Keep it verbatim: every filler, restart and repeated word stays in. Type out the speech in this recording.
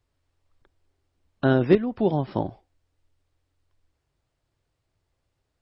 Un vélo pour enfants.